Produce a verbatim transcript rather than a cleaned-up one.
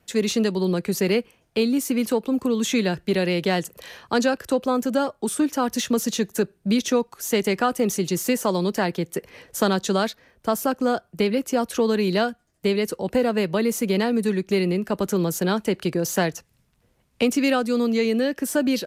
alışverişinde bulunmak üzere elli sivil toplum kuruluşuyla bir araya geldi. Ancak toplantıda usul tartışması çıktı. Birçok S T K temsilcisi salonu terk etti. Sanatçılar taslakla devlet tiyatrolarıyla Devlet Opera ve Balesi Genel Müdürlüklerinin kapatılmasına tepki gösterdi. N T V Radyo'nun yayını kısa bir